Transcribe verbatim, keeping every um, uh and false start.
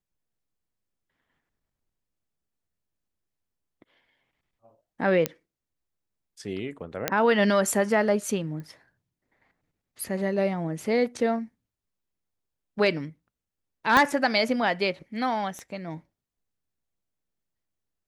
A ver. Sí, cuéntame. Ah, bueno, no, esa ya la hicimos. Esa ya la habíamos hecho. Bueno. Ah, esta también la hicimos ayer. No, es que no.